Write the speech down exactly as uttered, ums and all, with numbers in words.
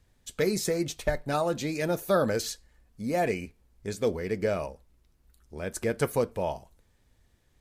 Space-age technology in a thermos, Yeti is the way to go. Let's get to football.